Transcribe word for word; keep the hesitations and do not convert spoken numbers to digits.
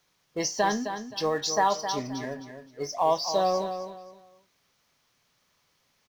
His son, George South Junior, is also